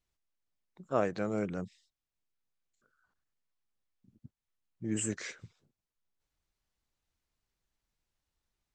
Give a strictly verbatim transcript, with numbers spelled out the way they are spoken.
Aynen öyle. Yüzük.